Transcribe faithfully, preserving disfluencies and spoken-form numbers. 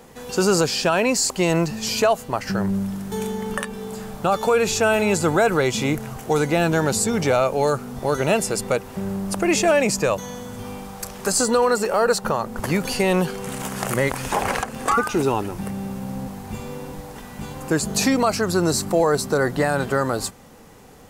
So this is a shiny skinned shelf mushroom. Not quite as shiny as the red reishi or the Ganoderma suja or Oregonensis, but it's pretty shiny still. This is known as the artist conch. You can make pictures on them. There's two mushrooms in this forest that are Ganodermas.